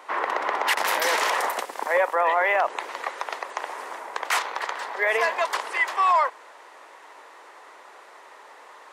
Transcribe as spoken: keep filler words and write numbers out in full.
Hurry up, bro, hurry up. You ready? Set up the C four!